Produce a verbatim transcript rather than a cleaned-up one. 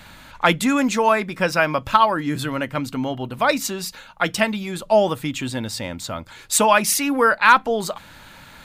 I do enjoy, because I'm a power user when it comes to mobile devices, I tend to use all the features in a Samsung. So I see where Apple's